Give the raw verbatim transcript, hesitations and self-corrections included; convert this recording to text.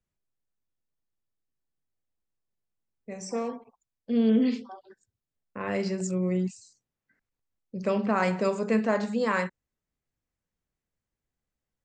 Pensou? Hum. Ai, Jesus. Então tá, então eu vou tentar adivinhar.